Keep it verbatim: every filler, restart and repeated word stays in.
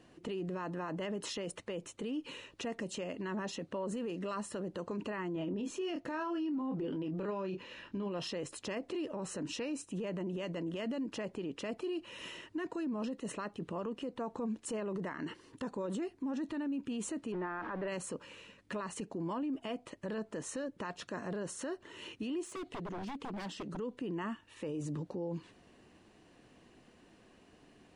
tri dva dva devet šest pet tri čekat će na vaše pozive i glasove tokom trajanja emisije, kao i mobilni broj nula šest četiri osam šest jedan jedan jedan četiri četiri na koji možete slati poruke tokom celog dana. Također možete nam i pisati na adresu klasikumolim at r t s tačka r s ili se pridružiti našoj grupi na Facebooku.